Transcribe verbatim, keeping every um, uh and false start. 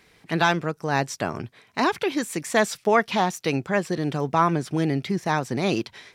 And I'm Brooke Gladstone. After his success forecasting President Obama's win in two thousand eight,